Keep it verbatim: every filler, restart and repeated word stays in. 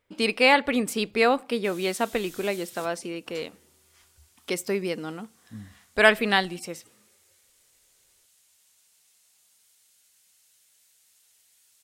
Decir que al principio que yo vi esa película yo estaba así de que, ¿qué estoy viendo, no? Mm. Pero al final dices...